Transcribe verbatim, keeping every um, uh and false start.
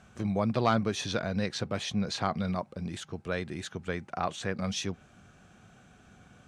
in Wonderland, which is an exhibition that's happening up in East Kilbride, at East Kilbride Arts Centre, and she'll